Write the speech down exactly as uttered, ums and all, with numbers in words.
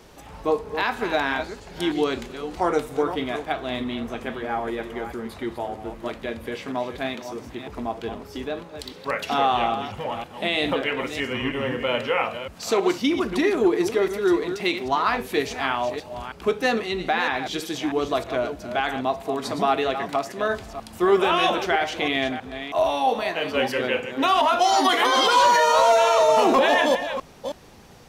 But after that, he would, part of working at Petland means like every hour you have to go through and scoop all the like dead fish from all the tanks, so that people come up, they don't see them. Right, sure, um, yeah. And be able to see that you're doing a bad job. So what he would do is go through and take live fish out, put them in bags, just as you would like to, to bag them up for somebody like a customer, throw them in the trash can. Oh man, that smells good. No, oh my god! No!